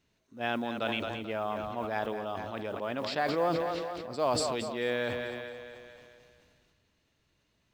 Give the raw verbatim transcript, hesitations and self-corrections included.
elmondani ugye a magáról a magyar bajnokságról, az az, hogy